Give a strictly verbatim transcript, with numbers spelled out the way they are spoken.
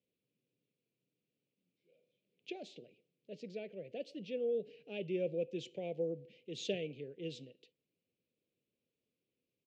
Justly. That's exactly right. That's the general idea of what this proverb is saying here, isn't it?